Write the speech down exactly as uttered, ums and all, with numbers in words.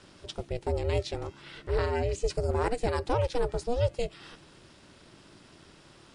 pitanje, nećemo investicijskog odgovarati, a na to li će nam poslužiti